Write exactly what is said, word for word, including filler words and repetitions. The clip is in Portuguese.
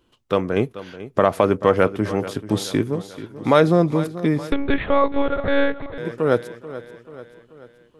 também, para fazer projetos juntos se possível. Mas uma dúvida que você me deixou agora é de projetos.